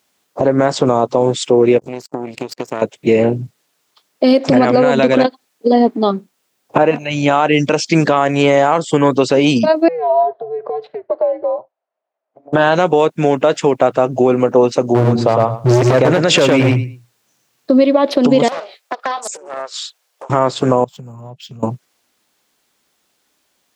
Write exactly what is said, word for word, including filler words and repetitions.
अरे मैं सुनाता हूँ स्टोरी अपने स्कूल की उसके साथ की है। ए तो अरे हम मतलब ना अब दुखड़ा अलग-अलग है अपना। अरे नहीं यार इंटरेस्टिंग कहानी है यार सुनो तो सही। अबे यार तू मेरे को आज फिर पकाएगा। मैं ना बहुत मोटा छोटा था गोल मटोल सा गोल सा जिसे कहते हैं ना शबी। तो मेरी बात सुन भी रहा है? हाँ सुनाओ सुनाओ आप सुनाओ।